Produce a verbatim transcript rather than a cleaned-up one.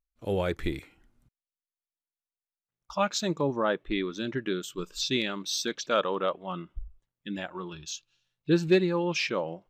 O I P. ClockSync over I P was introduced with C M six point oh point one in that release. This video will show